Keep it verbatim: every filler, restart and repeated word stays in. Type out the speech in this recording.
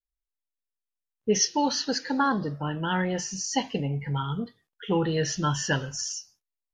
This force was commanded by Marius' second-in-command, Claudius Marcellus.